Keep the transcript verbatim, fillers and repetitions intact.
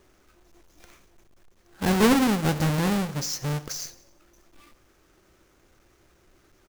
алена водонаева секс